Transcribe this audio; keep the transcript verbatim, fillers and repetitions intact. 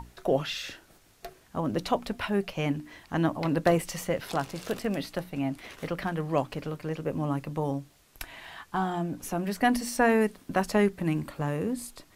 squash. I want the top to poke in and I want the base to sit flat. If you put too much stuffing in, it'll kind of rock, it'll look a little bit more like a ball. Um, so I'm just going to sew that opening closed.